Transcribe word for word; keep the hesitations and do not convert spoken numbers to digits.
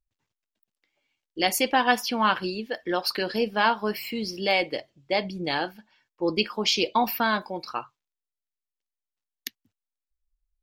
La séparation arrive lorsque Reva refuse l'aide d'Abhinav pour décrocher enfin un contrat.